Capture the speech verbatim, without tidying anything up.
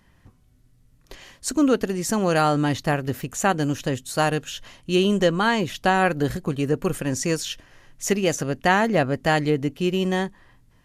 Segundo a tradição oral mais tarde fixada nos textos árabes e ainda mais tarde recolhida por franceses, seria essa batalha, a Batalha de Quirina,